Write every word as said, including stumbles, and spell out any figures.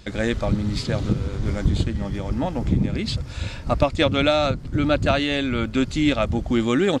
Agréé par le ministère de, de l'Industrie et de l'Environnement, donc l'Ineris. À partir de là, le matériel de tir a beaucoup évolué.